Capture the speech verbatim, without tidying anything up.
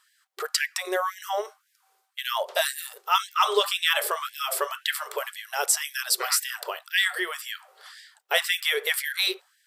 protecting their own home. You know, I'm I'm looking at it from uh, from a different point of view. Not saying that is my standpoint. I agree with you. I think if, if you're eight